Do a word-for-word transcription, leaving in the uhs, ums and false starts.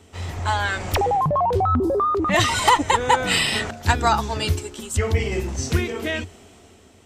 Um, I brought homemade cookies.